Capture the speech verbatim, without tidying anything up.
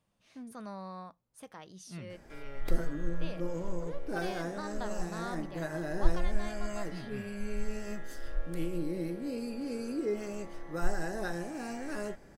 うん、その世界一周っていうので、うん、これなんだろうなみたいな分からないままに